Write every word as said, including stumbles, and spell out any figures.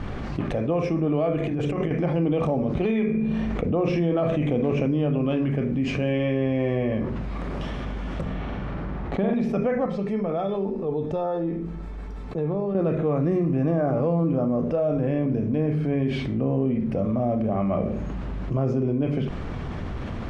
כי קדוש הוא לאלוהיו וקידשתו כי את לחם אליך ומקריב, קדוש יהיה לך כי קדוש אני אדוני מקדישכם. כן, נסתפק בפסוקים הללו, רבותיי. אמור אל הכהנים בני אהרון ואמרת עליהם לנפש לא יטמע בעמיו. מה זה לנפש?